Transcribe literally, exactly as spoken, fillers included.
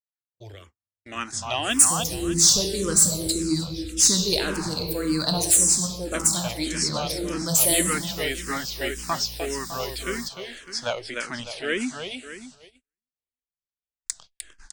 Ura. Minus nine? He should be listening to you, should be advocating for you, and as a social worker, that's my treat to be like, hey, listen. You row three is row three plus four of row two, so that would be twenty-three.